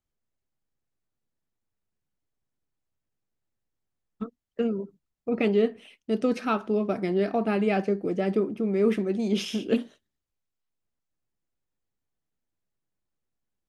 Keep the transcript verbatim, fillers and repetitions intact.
对，我我感觉也都差不多吧，感觉澳大利亚这个国家就就没有什么历史。